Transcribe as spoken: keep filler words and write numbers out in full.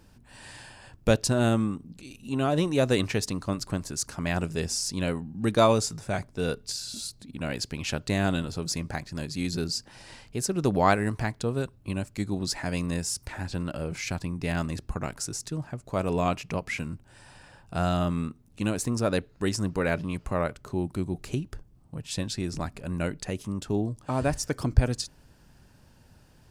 But, um, you know, I think the other interesting consequences come out of this, you know, regardless of the fact that, you know, it's being shut down and it's obviously impacting those users, it's sort of the wider impact of it. You know, if Google was having this pattern of shutting down these products that still have quite a large adoption, um, you know, it's things like they recently brought out a new product called Google Keep, which essentially is like a note-taking tool. Oh, that's the competitor.